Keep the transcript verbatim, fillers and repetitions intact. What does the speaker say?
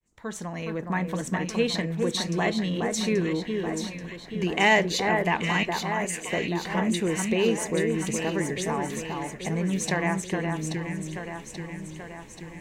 personally with mindfulness meditation, which led me to the edge of that mindfulness, is that you come to a space where you discover yourself, and then you start asking